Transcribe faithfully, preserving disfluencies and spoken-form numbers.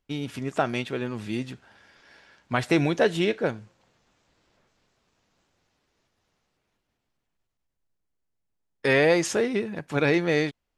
infinitamente olhando o vídeo. Mas tem muita dica. É isso aí, é por aí mesmo.